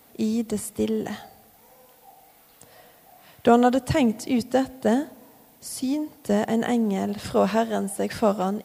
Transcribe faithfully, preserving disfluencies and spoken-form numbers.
i det stille. Da han hadde tenkt ut dette, synte en engel fra Herren seg foran